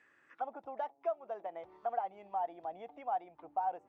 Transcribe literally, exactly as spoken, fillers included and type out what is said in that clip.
നമുക്ക് തുടക്കം മുതൽ തന്നെ നമ്മുടെ അനിയന്മാരെയും അനിയത്തിമാരെയും പ്രിപ്പയർ